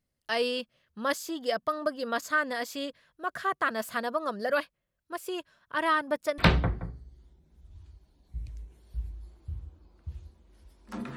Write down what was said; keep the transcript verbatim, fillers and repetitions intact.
ꯑꯩ ꯃꯁꯤꯒꯤ ꯑꯄꯪꯕꯒꯤ ꯃꯁꯥꯟꯅ ꯑꯁꯤ ꯃꯈꯥ ꯇꯥꯅ ꯁꯥꯟꯅꯕ ꯉꯝꯂꯔꯣꯏ꯫ ꯃꯁꯤ ꯑꯔꯥꯟꯕ ꯆꯠꯅ